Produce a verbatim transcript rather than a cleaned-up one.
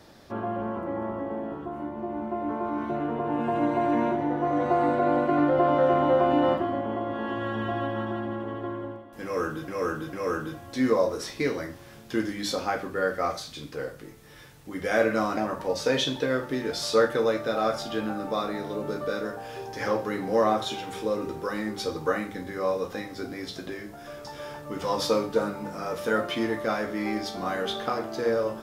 In order to, in order to, in order to do all this healing through the use of hyperbaric oxygen therapy. We've added on counterpulsation therapy to circulate that oxygen in the body a little bit better, to help bring more oxygen flow to the brain so the brain can do all the things it needs to do. We've also done uh, therapeutic I Vs, Myers cocktail,